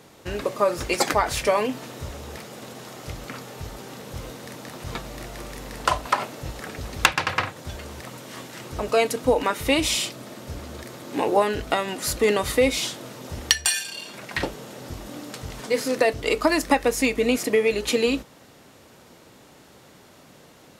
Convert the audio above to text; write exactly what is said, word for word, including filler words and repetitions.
because it's quite strong. I'm going to put my fish, my one um, spoon of fish. This is the, because it's pepper soup, it needs to be really chilly.